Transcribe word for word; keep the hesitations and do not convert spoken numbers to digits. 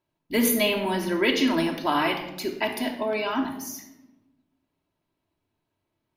This name was originally applied to Eta Orionis.